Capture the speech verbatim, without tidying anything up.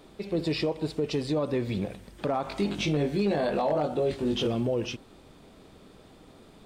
șaisprezece și optsprezece ziua de vineri. Practic, cine vine la ora douăsprezece la mall și